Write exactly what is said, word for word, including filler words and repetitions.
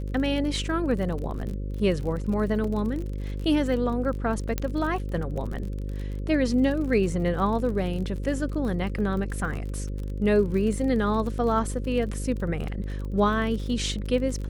A man is stronger than a woman. He is worth more than a woman. He has a longer prospect of life than a woman. There is no reason in all the range of physical and economic science, no reason in all the philosophy of the Superman, why he should give his